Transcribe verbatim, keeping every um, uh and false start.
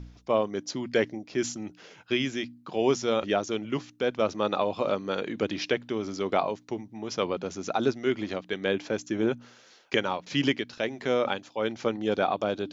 mit Zudecken, Kissen, riesig große, ja so ein Luftbett, was man auch ähm, über die Steckdose sogar aufpumpen muss, aber das ist alles möglich auf dem Melt-Festival. Genau, viele Getränke. Ein Freund von mir, der arbeitet